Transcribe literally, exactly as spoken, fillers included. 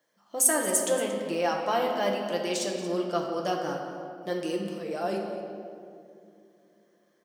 ಹೊಸ ರೆಸ್ಟೋರೆಂಟ್‌ಗೆ ಅಪಾಯಕಾರಿ ಪ್ರದೇಶದ್ ಮೂಲ್ಕ ಹೋದಾಗ ನಂಗೆ ಭಯ ಆಯ್ತು.